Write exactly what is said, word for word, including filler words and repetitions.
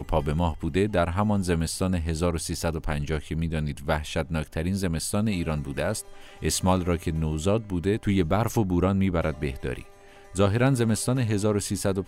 پا به ماه بوده در همان زمستان هزار و سیصد و پنجاه که میدانید وحشتناکترین زمستان ایران بوده است، اسمال را که نوزاد بوده توی برف و بوران میبرد بهداری. ظاهراً زمستان هزار و سیصد و